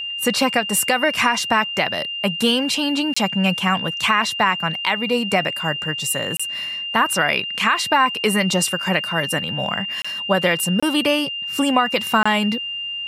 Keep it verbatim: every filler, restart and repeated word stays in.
So check out Discover Cashback Debit, a game-changing checking account with cash back on everyday debit card purchases. That's right, cashback isn't just for credit cards anymore. Whether it's a movie date, flea market find,